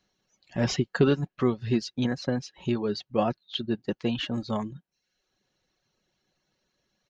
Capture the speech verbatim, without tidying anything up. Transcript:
As he couldn't prove his innocence, he was brought to the detention zone.